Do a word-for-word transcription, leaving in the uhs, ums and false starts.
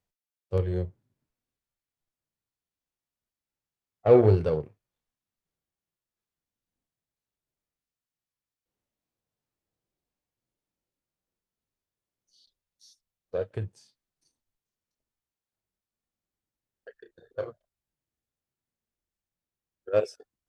إيطاليا. أول دولة. متأكد؟ بس